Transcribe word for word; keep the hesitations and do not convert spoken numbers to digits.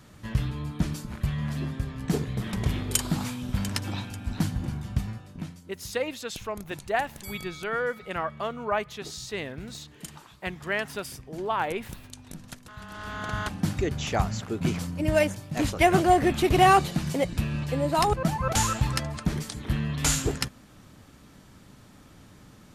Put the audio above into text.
It saves us from the death we deserve in our unrighteous sins and grants us life. Good shot, Spooky. Anyways, he's definitely gonna go check it out, and, it, and there's always...